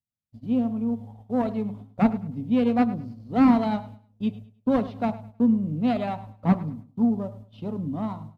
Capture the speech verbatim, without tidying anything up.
В землю входим, как двери вокзала, и точка туннеля, как дуло черна.